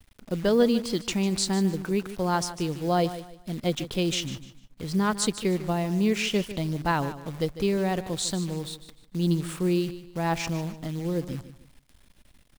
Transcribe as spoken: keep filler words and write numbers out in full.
ability to transcend the Greek philosophy of life and education is not secured by a mere shifting about of the theoretical symbols meaning free, rational, and worthy.